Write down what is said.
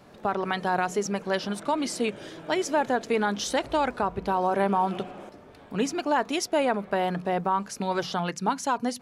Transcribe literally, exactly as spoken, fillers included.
parlamentārās izmeklēšanas komisiju, lai izvērtētu finanšu sektora kapitālo remontu un izmeklētu iespējamu P N P bankas novešanu līdz maksātnespējas